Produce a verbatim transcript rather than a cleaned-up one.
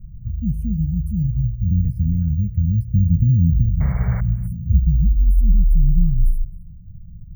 Isuri gutxiago. Gure seme-alabek amesten duten enplegu. Eta mailaz igotzen goaz.